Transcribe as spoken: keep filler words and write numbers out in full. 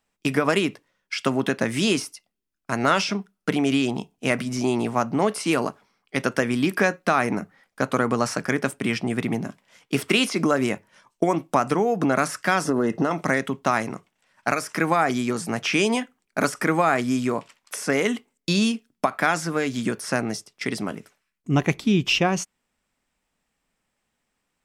и говорит, что вот эта весть о нашем примирении и объединении в одно тело – это та великая тайна, которая была сокрыта в прежние времена. И в третьей главе он подробно рассказывает нам про эту тайну, раскрывая ее значение, раскрывая ее цель и показывая ее ценность через молитву. На какие части